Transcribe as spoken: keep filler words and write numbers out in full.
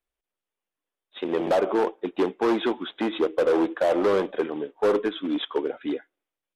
Sin embargo, el tiempo hizo justicia para ubicarlo entre lo mejor de su discografía.